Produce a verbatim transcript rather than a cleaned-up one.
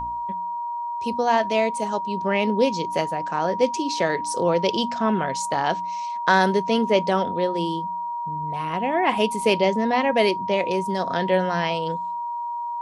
people out there to help you brand widgets, as I call it, the t-shirts or the e-commerce stuff, um, the things that don't really matter. I hate to say it doesn't matter, but it, there is no underlying